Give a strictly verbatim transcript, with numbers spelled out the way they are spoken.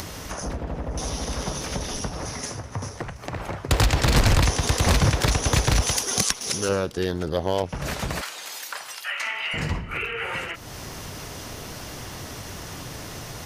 They're at the end of the hall.